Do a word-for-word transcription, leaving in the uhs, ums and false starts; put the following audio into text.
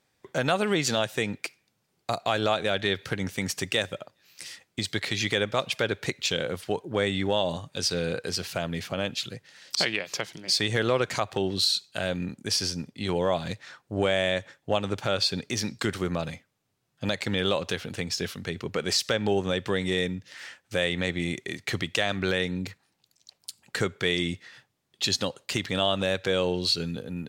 Another reason I think I, I like the idea of putting things together is because you get a much better picture of what where you are as a as a family financially. So, oh yeah, definitely. So you hear a lot of couples, um, this isn't you or I, where one of the person isn't good with money. And that can mean a lot of different things to different people, but they spend more than they bring in. They maybe, it could be gambling, could be just not keeping an eye on their bills and, and